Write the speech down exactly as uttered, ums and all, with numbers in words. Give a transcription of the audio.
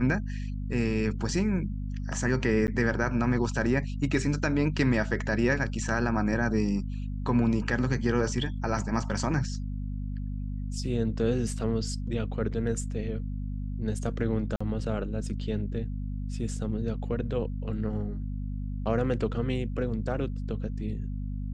eh, pues sí, es algo que de verdad no me gustaría y que siento también que me afectaría a quizá la manera de comunicar lo que quiero decir a las demás personas. Sí, entonces estamos de acuerdo en este, en esta pregunta. Vamos a ver la siguiente, si estamos de acuerdo o no. Ahora me toca a mí preguntar o te toca a ti.